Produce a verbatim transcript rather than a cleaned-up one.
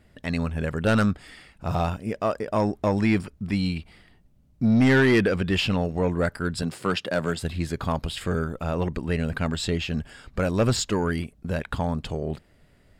anyone had ever done them. Uh, I'll, I'll leave the myriad of additional world records and first evers that he's accomplished for uh, a little bit later in the conversation. But I love a story that Colin told